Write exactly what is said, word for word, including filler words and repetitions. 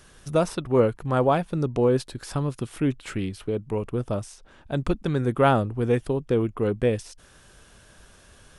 Thus at work, my wife and the boys took some of the fruit trees we had brought with us, and put them in the ground where they thought they would grow best.